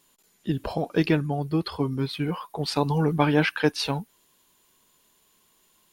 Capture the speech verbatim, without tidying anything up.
Il prend également d'autres mesures concernant le mariage chrétien.